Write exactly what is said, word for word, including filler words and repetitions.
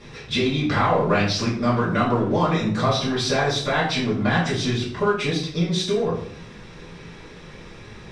J D Power ranks Sleep Number number one in customer satisfaction with mattresses purchased in-store.